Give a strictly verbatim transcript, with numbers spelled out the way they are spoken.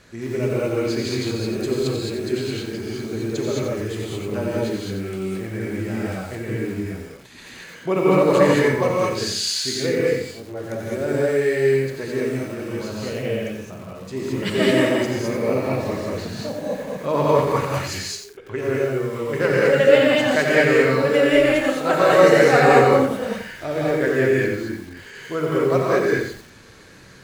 Pide la palabra el seiscientos ochenta y ocho, sesenta y ocho, sesenta y ocho, para que sus voluntarios en el día de hoy. Bueno, pues vamos a ir por partes, si queréis, por la cantidad de... Es que ayer no tenemos demasiado. Sí, sí, vamos por partes. Voy a ver, voy a ver. Cañero. A ver, cañero. Bueno, por partes.